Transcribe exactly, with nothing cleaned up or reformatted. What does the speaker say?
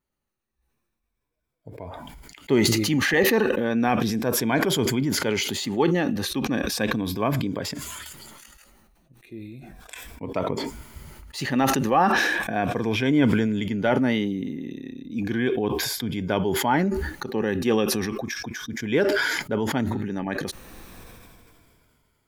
Опа. То есть и... Тим Шефер на презентации Microsoft выйдет и скажет, что сегодня доступна Psychonauts два в геймпассе. Окей. Вот так вот. Психонавты два продолжение, блин, легендарной игры от студии Double Fine, которая делается уже кучу-кучу-кучу лет. Double Fine куплена Microsoft.